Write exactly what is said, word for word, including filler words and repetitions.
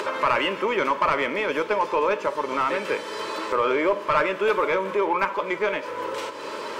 Para bien tuyo, no para bien mío. Yo tengo todo hecho, afortunadamente. Pero lo digo para bien tuyo porque eres un tío con unas condiciones